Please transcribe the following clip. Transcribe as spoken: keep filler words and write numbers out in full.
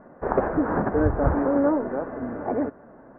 Oh no. I just